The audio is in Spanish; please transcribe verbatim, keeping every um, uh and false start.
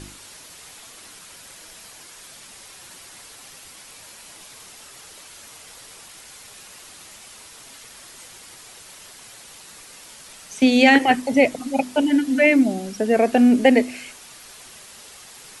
Sí, además, hace hace rato no nos vemos, hace rato no- de-